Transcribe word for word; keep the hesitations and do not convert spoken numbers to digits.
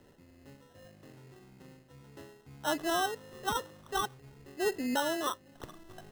Okay, stop, stop. This bone